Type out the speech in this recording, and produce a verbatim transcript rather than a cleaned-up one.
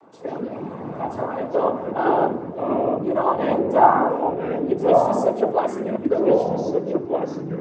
You know, and uh, it's, it's just such a blessing and a privilege.